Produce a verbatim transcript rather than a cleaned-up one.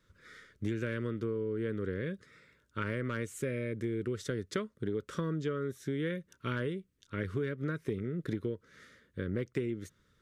닐 다이아몬드의 노래 I am I sad로 시작했죠. 그리고 톰 존스의 I, I who have nothing, 그리고 맥 데이비스